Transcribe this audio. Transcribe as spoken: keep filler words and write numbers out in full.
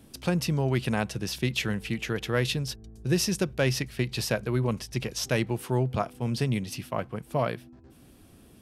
There's plenty more we can add to this feature in future iterations, but this is the basic feature set that we wanted to get stable for all platforms in Unity five point five.